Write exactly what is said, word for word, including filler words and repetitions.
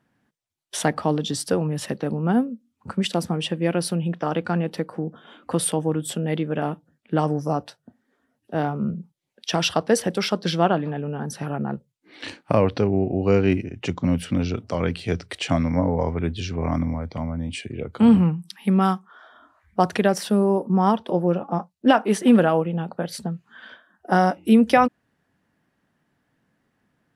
psychologist-ը, ում ես հետևում եմ, միշտ ասում եմ, մինչև երեսունհինգ տարեկան, եթե քո քո սովորությունների վրա լավ ու վատ չաշխատես, հետո շատ դժվար է լինելու նրանց հեռանալ։ Հա, որտեղ ուղեղի ճկունությունը տարեքի հետ քչանում է ու ավելի դժվարանում այդ ամեն ինչը իրականում։ Հիմա պատկերացրու մարդ, ով որ լավ, ես ին վրա օրինակ վերցնեմ։ Իմ կյանք